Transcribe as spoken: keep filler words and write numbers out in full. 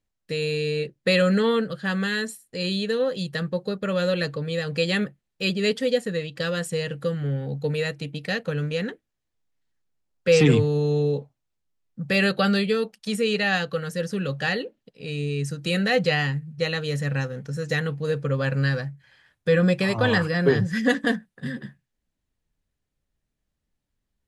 Este, pero no, jamás he ido y tampoco he probado la comida, aunque ella, m- ella- de hecho ella se dedicaba a hacer como comida típica colombiana, Sí, pero, pero cuando yo quise ir a conocer su local, eh, su tienda ya, ya la había cerrado, entonces ya no pude probar nada, pero me quedé con las ah, pues, ganas.